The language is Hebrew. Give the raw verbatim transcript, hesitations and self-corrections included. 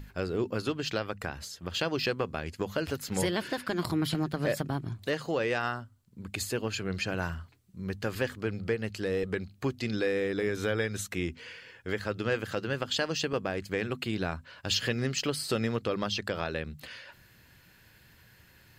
אז הוא, אז הוא בשלב הכעס, ועכשיו הוא יושב בבית ואוכל את עצמו. זה לאו דווקא נכון מה שמות, אבל סבבה. איך הוא היה בכיסא ראש הממשלה, מתווך בין בנט, בין פוטין לזלנסקי, וכדומה וכדומה, ועכשיו הוא יושב בבית ואין לו קהילה. השכנים שלו שונאים אותו על מה שקרה להם.